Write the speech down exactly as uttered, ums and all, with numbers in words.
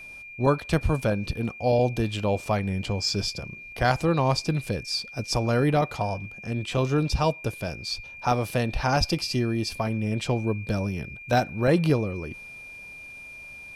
Work to prevent an all-digital financial system. Catherine Austin Fitts at Solari dot com and Children's Health Defense have a fantastic series, Financial Rebellion, that regularly